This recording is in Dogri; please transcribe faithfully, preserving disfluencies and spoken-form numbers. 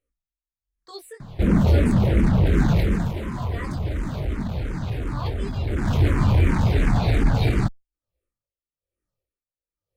तुस